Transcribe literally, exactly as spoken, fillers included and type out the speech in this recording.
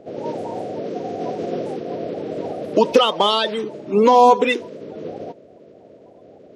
o trabalho nobre